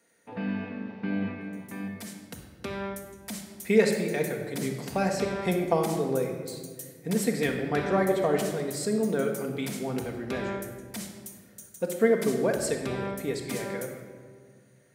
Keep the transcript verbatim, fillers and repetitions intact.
P S P Echo can do classic ping-pong delays. In this example, my dry guitar is playing a single note on beat one of every measure. Let's bring up the wet signal of P S P Echo